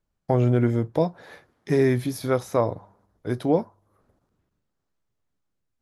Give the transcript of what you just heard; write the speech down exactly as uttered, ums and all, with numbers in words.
quand je ne le veux pas, et vice-versa. Et toi?